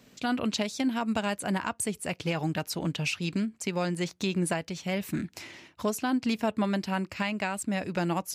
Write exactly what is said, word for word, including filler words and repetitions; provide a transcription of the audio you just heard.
Deutschland und Tschechien haben bereits eine Absichtserklärung dazu unterschrieben. Sie wollen sich gegenseitig helfen. Russland liefert momentan kein Gas mehr über Nord